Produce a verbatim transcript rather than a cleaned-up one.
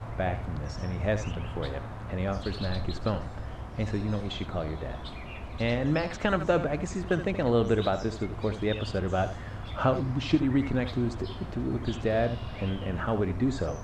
back from this, and he has something for you. And he offers Mac his phone. And he says, you know, you should call your dad. And Mac's kind of, I guess he's been thinking a little bit about this through the course of the episode, about how should he reconnect to his, to, with his dad, and, and how would he do so.